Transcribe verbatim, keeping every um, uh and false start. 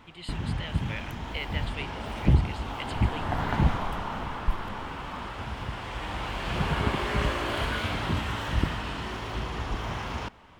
De synes deres børn, øh, deres forældre selvfølgelig skal være til krig.